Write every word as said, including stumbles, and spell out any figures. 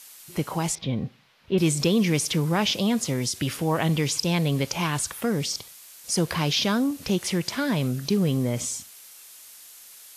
the question. It is dangerous to rush answers before understanding the task first, so Kaisheng takes her time doing this.